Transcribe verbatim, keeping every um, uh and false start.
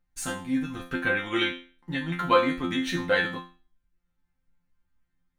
സംഗീത നൃത്ത കഴിവുകളിൽ ഞങ്ങൾക്ക് വലിയ പ്രതീക്ഷയുണ്ടായിരുന്നു.